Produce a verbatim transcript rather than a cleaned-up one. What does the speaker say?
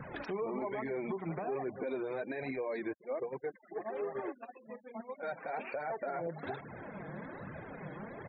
Looking, looking bad. A little bit better than that nanny guy you just got, okay?